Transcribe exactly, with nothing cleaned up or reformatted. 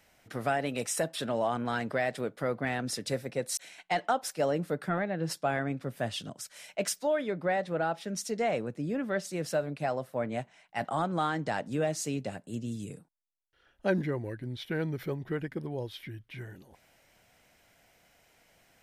providing exceptional online graduate programs, certificates, and upskilling for current and aspiring professionals. Explore your graduate options today with the University of Southern California at online dot u s c dot e d u. I'm Joe Morgenstern, the film critic of the Wall Street Journal.